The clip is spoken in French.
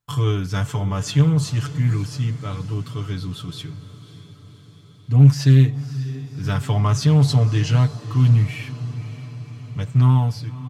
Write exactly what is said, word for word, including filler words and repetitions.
D'autres informations circulent aussi par d'autres réseaux sociaux. Donc ces informations sont déjà connues. Maintenant, ce